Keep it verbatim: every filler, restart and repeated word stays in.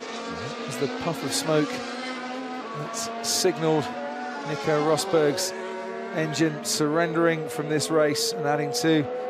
There's the puff of smoke that's signalled Nico Rosberg's engine surrendering from this race and adding to